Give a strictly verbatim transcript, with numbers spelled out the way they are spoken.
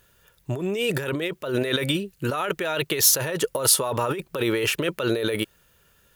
मुन्नी घर में पलने लगी, लाड़ प्यार के सहज और स्वाभाविक परिवेश में पलने लगी।